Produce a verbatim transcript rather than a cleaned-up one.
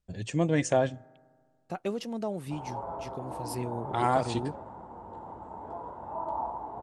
Eu te mando mensagem. Tá, eu vou te mandar um vídeo de como fazer o, o Ah, fica. caruru.